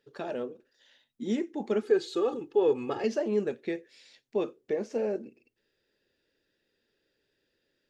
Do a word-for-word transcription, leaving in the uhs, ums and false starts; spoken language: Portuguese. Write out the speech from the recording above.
Caramba. E para o professor, pô, mais ainda, porque, pô, pensa